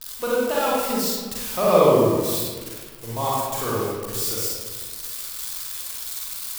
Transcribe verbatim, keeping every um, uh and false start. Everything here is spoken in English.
But about his toes, the Mock Turtle persisted.